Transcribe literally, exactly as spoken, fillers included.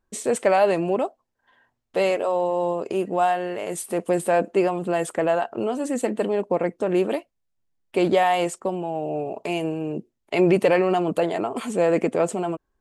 es escalada de muro, pero igual, este, pues está, digamos, la escalada, no sé si es el término correcto, libre, que ya es como en, en literal una montaña, ¿no? O sea, de que te vas a una montaña.